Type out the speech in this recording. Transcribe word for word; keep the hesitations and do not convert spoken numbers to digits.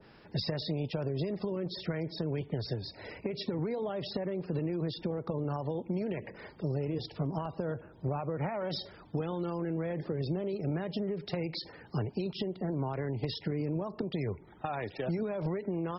assessing each other's influence, strengths, and weaknesses. It's the real-life setting for the new historical novel, Munich, the latest from author Robert Harris, well known and read for his many imaginative takes on ancient and modern history. And welcome to you. Hi, Jeff. You have written